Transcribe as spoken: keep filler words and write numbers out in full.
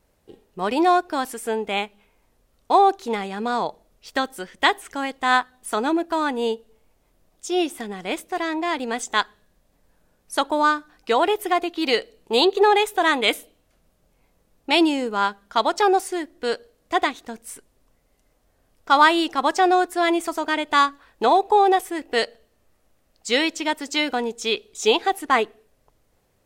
森の奥を進んで、大きな山を一つ二つ越えたその向こうに、小さなレストランがありました。そこは行列ができる人気のレストランです。メニューはかぼちゃのスープただ一つ。かわいいかぼちゃの器に注がれた濃厚なスープ。じゅういちがつじゅうごにち新発売。